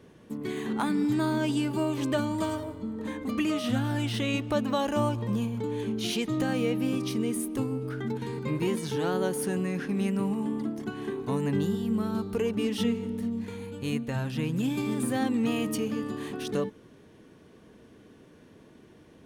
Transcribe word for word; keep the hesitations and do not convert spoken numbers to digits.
Она его ждала в ближайшей подворотне, считая вечный стук безжалостных минут. Он мимо пробежит и даже не заметит, что